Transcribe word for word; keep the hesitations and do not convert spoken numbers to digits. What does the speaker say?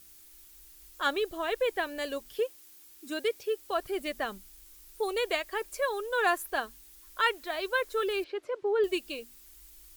আমি ভয় পেতাম না লক্ষ্মী, যদি ঠিক পথে যেতাম। ফোনে দেখাচ্ছে অন্য রাস্তা আর ড্রাইভার চলে এসেছে ভুল দিকে।